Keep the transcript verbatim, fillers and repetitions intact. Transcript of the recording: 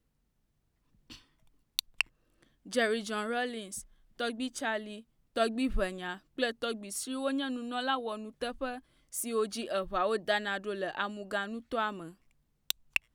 Jerry John Rawlings, tɔgbi Charlie, tɔgbi Ʋenya kple tɔgbi siwo nye nunɔla wɔ nuteƒe siwo dzi eʋawo dana ɖo le amuga nutoa me.